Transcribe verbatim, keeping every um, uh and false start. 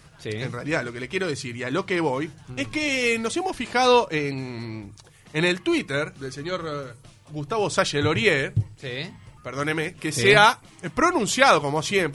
Sí. En realidad, lo que le quiero decir y a lo que voy mm. es que nos hemos fijado en, en el Twitter del señor Gustavo Salle-Lorier, sí. perdóneme, que sí. se ha pronunciado, como siempre,